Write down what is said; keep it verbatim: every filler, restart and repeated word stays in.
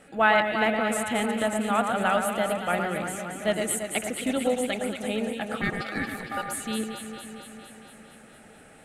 While macOS ten does not allow static binaries, that is, executables that contain a